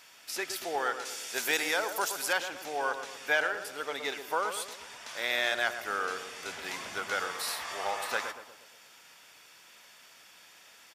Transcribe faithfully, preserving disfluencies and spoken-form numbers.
Six for the video. First possession for veterans. They're going to get it first. And after the, the, the veterans, Warhawks take it.